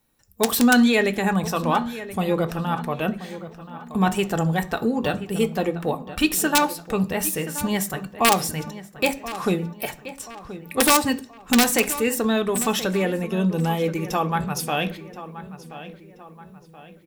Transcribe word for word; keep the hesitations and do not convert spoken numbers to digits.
Också med Angelica Henriksson då, från Yogaprenörpodden, om att hitta de rätta orden. Det hittar du på pixelhouse punkt se snedstreck avsnitt etthundrasjuttioett. Och så avsnitt etthundrasextio som är då första delen i grunderna i digital marknadsföring.